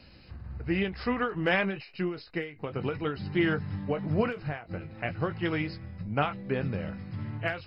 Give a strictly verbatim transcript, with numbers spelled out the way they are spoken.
The intruder managed to escape, but the Littlers fear what would have happened had Hercules not been there. As